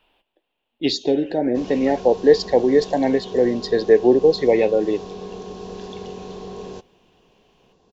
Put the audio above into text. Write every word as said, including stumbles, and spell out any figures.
Històricament tenia pobles que avui estan a les províncies de Burgos i Valladolid.